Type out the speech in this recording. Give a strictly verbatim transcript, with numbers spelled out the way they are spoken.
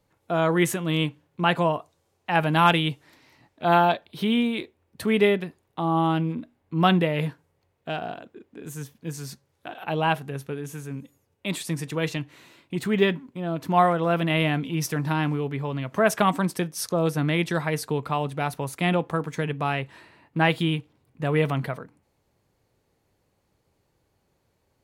uh, recently, Michael Avenatti, uh, he tweeted on Monday. Uh, this is this is I laugh at this, but this is an interesting situation. He tweeted, you know, tomorrow at eleven a.m. Eastern Time, we will be holding a press conference to disclose a major high school college basketball scandal perpetrated by Nike that we have uncovered.